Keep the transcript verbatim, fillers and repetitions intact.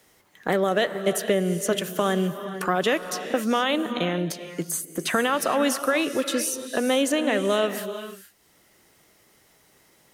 I love it. It's been such a fun project of mine, and it's the turnout's always great, which is amazing. I love